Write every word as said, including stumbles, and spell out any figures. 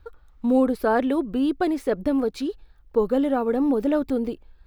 మూడుసార్లు బీప్ అని శబ్దం వచ్చి, పొగలు రావడం మొదలవుతుంది.